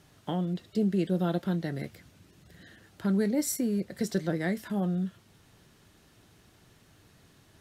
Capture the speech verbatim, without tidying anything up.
ond dim byd oedd ar y pandemig. Pan weles i y cystadleuaeth hon